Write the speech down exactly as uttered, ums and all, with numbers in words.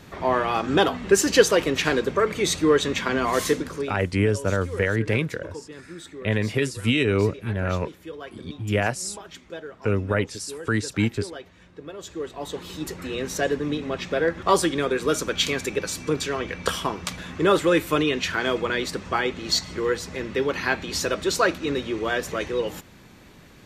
are uh, metal. This is just like in China. The barbecue skewers in China are typically ideas that are very dangerous. And in his view, you know, yes, the right to free speech is... The metal skewers also heat the inside of the meat much better. Also, you know, there's less of a chance to get a splinter on your tongue. You know, it's really funny in China when I used to buy these skewers, and they would have these set up just like in the U S, like a little